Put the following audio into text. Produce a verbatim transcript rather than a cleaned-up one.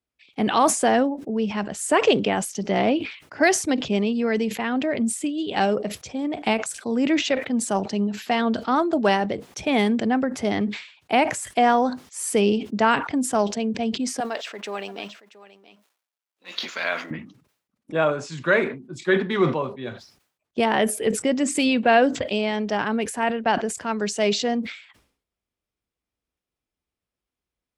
And also, we have a second guest today, Chris McKinney. You are the founder and C E O of ten X Leadership Consulting, found on the web at ten, the number ten, X L C dot consulting. Thank you so much for joining me. For joining me. Thank you for having me. Yeah, this is great. It's great to be with both of you. Yeah, it's it's good to see you both, and uh, I'm excited about this conversation.